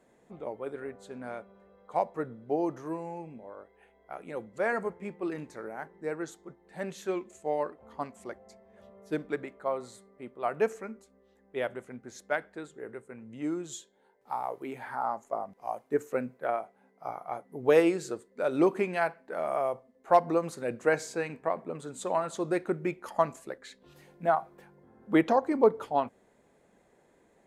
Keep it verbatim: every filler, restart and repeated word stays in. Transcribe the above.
or whether it's in a corporate boardroom or uh, you know, wherever people interact, there is potential for conflict simply because people are different. We have different perspectives, we have different views, uh, we have um, uh, different uh, uh, ways of uh, looking at uh, problems and addressing problems and so on. So there could be conflicts. Now, we're talking about conflict.